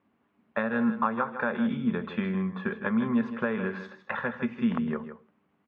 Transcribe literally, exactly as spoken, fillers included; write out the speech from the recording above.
Add an Ayaka Iida tune to Aminia's playlist Ejercicio.